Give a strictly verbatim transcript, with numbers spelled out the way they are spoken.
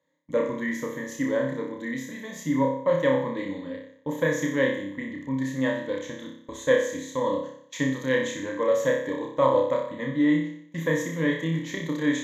dal punto di vista offensivo e anche dal punto di vista difensivo. Partiamo con dei numeri. Offensive rating, quindi punti segnati per cento possessi, sono centotredici virgola sette, ottavo attacco in N B A. Defensive rating centotredici